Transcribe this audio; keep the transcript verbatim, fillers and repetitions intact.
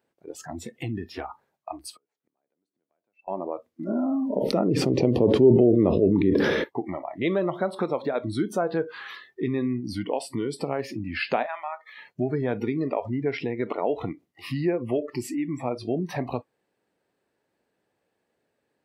weil das Ganze endet ja am zwölften Mai. Da müssen wir weiter schauen, aber na, ob da nicht so ein Temperaturbogen nach oben geht, gucken wir mal. Gehen wir noch ganz kurz auf die Alpen-Südseite in den Südosten Österreichs, in die Steiermark, wo wir ja dringend auch Niederschläge brauchen. Hier wogt es ebenfalls rum, Temperatur